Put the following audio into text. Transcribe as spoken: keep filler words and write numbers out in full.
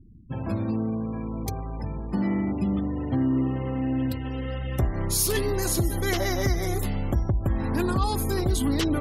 Sing this in faith, in all things we know.